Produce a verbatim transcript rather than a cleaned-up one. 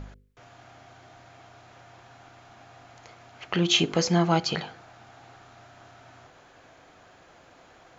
включи познаватель